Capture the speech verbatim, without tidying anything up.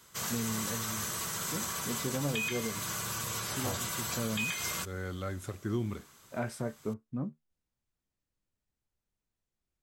El, el, el teorema de Gödel. ¿Sí lo has escuchado, no? De la incertidumbre. Exacto, ¿no?